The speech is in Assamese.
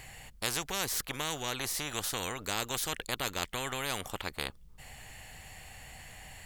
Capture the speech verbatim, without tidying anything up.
এজোপা স্কিমা ৱালিচি গছৰ গা গছত এটা গাঁতৰ দৰে অংশ থাকে।